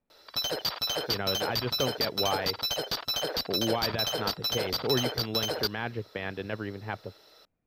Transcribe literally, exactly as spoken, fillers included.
You know, I just don't get why why that's not the case. Or you can link your Magic Band and never even have to